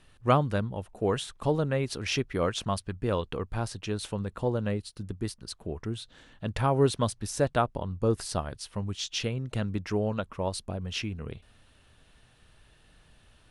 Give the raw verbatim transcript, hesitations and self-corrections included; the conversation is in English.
Round them, of course, colonnades or shipyards must be built, or passages from the colonnades to the business quarters, and towers must be set up on both sides, from which chain can be drawn across by machinery.